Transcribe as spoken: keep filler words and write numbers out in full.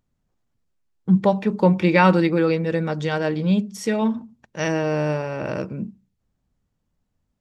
Un po' più complicato di quello che mi ero immaginata all'inizio. Eh,